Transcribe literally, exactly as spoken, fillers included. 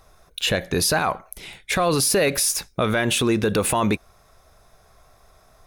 Check this out. Charles the Sixth, eventually the Dauphin became